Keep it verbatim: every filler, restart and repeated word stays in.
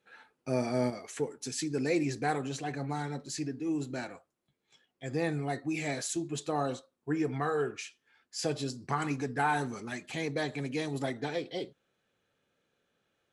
uh, for to see the ladies battle, just like I'm lining up to see the dudes battle. And then like we had superstars reemerge, such as Bonnie Godiva, like came back in the game, was like, hey, hey,